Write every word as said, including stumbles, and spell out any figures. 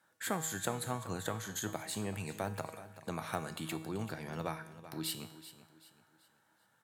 上使张苍和张世之把新元平给扳倒了，那么汉文帝就不用改元了吧？不行。